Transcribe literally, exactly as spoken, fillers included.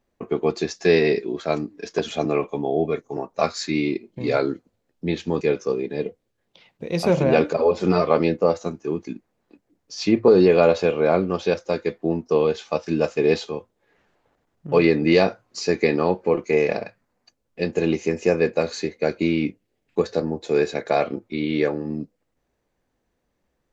propio coche esté usan, estés usándolo como Uber, como taxi y Mm. al mismo cierto dinero. ¿Eso Al es fin y al real? cabo es una herramienta bastante útil. Sí puede llegar a ser real, no sé hasta qué punto es fácil de hacer eso. Mm. Hoy en día sé que no, porque eh, entre licencias de taxis que aquí cuestan mucho de sacar y aún